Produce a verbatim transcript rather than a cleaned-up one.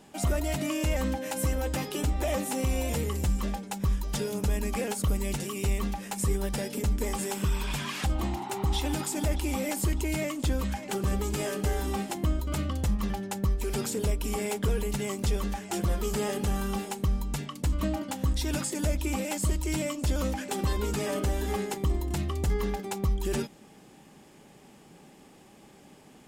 Kwenye D M siwataki mpenzi. Too many girls kwenye D M siwataki mpenzi. She looks like a sweet angel, tunaminyana. You looks like a golden angel, tunaminyana. She looks like a sweet angel, tunaminyana.